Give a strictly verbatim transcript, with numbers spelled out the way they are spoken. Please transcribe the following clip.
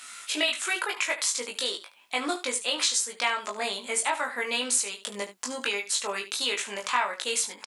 She made frequent trips to the gate, and looked as anxiously down the lane as ever her namesake in the Bluebeard story peered from the tower casement.